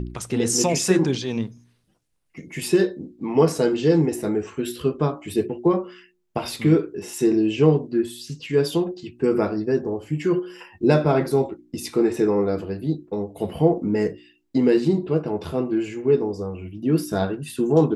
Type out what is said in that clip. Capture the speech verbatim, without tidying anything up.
Parce qu'elle est Mais, mais tu sais, censée te gêner. tu, tu sais, moi, ça me gêne, mais ça me frustre pas. Tu sais pourquoi? Parce Hmm. que c'est le genre de situation qui peuvent arriver dans le futur. Là, par exemple, ils se connaissaient dans la vraie vie, on comprend, mais imagine, toi, tu es en train de jouer dans un jeu vidéo, ça arrive souvent